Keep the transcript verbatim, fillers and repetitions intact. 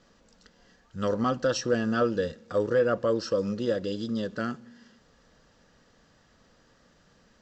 Normaltasunaren alde aurrera pauso handiak egin eta